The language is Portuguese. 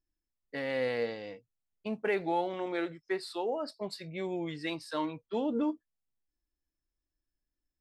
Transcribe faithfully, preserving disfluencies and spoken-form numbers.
é, empregou um número de pessoas, conseguiu isenção em tudo,